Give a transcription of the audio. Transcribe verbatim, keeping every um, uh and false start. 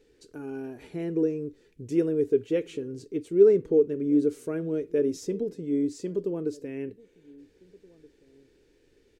uh, handling, dealing with objections, it's really important that we use a framework that is simple to use, simple to understand,